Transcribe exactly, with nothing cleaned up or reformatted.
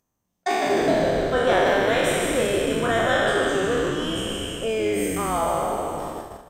But yeah, the nicest thing, and what I like to do with these is um